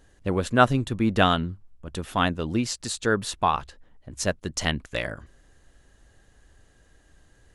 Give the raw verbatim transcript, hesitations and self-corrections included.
There was nothing to be done but to find the least disturbed spot and set the tent there.